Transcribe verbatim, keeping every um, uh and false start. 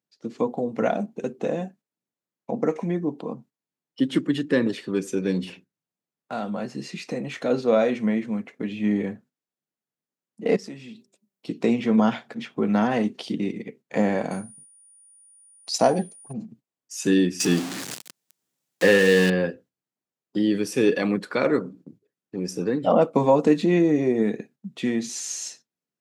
Se tu for comprar, até compra comigo, pô. Que tipo de tênis que você vende? Ah, mas esses tênis casuais mesmo, tipo de esses que tem de marca, tipo Nike, eh, sabe? Sei, sei. Eh, e você é muito caro que você vende? Não, é por volta de de